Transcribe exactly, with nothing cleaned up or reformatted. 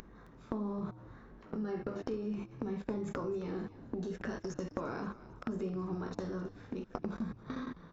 For my birthday, my friends got me a gift card to Sephora because they know how much I love makeup.